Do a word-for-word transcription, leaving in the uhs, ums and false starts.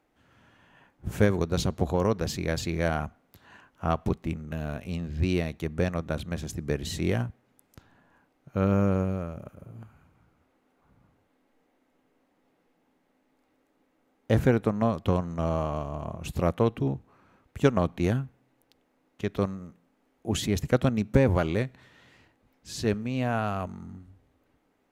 φεύγοντας, αποχωρώντας σιγά σιγά από την Ινδία και μπαίνοντας μέσα στην Περσία, ε, έφερε τον, τον ε, στρατό του πιο νότια και τον, ουσιαστικά τον υπέβαλε σε μία